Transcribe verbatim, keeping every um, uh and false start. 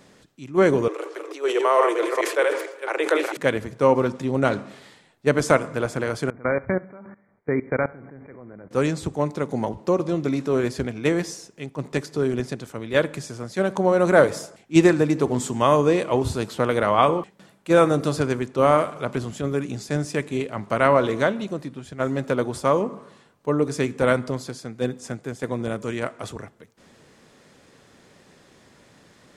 y luego del respectivo llamado a recalificar, a recalificar efectuado por el tribunal, y a pesar de las alegaciones de la defensa, se dictará sentencia condenatoria en su contra como autor de un delito de lesiones leves en contexto de violencia intrafamiliar que se sancionan como menos graves, y del delito consumado de abuso sexual agravado, quedando entonces desvirtuada la presunción de inocencia que amparaba legal y constitucionalmente al acusado, por lo que se dictará entonces sentencia condenatoria a su respecto.